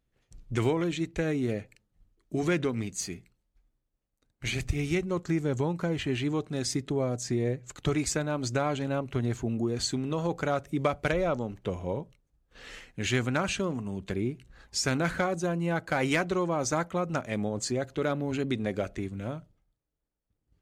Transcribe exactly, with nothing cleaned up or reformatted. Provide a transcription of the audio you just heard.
Dôležité je uvedomiť si, že tie jednotlivé vonkajšie životné situácie, v ktorých sa nám zdá, že nám to nefunguje, sú mnohokrát iba prejavom toho, že v našom vnútri sa nachádza nejaká jadrová základná emócia, ktorá môže byť negatívna